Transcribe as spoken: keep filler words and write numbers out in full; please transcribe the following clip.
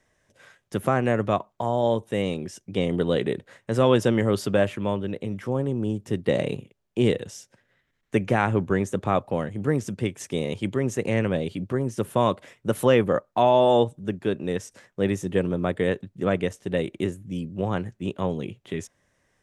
to find out about all things game related. As always, I'm your host, Sebastian Malden, and joining me today is the guy who brings the popcorn. He brings the pigskin. He brings the anime. He brings the funk, the flavor, all the goodness. Ladies and gentlemen, my, my guest today is the one, the only Jason.